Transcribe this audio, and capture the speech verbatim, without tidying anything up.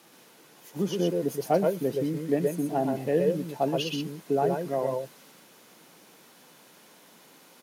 Frische Kristallflächen glänzen in einem hellen metallischen Bleigrau.